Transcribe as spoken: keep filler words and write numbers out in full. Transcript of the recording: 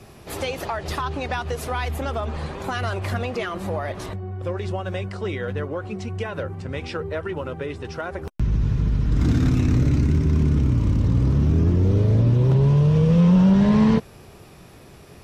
States are talking about this ride. Some of them plan on coming down for it. Authorities want to make clear they're working together to make sure everyone obeys the traffic.